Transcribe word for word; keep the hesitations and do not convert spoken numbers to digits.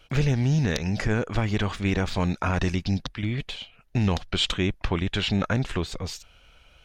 Wilhelmine Encke war jedoch weder von adeligen Geblüt noch bestrebt, politischen Einfluss auszuüben.